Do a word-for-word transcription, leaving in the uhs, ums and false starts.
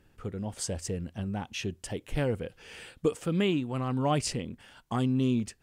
put an offset in, and that should take care of it. But for me, when I'm writing, I need